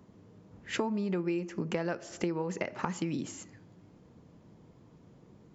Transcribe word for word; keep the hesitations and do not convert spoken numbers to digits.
show me the way to Gallop Stables at Pasir Ris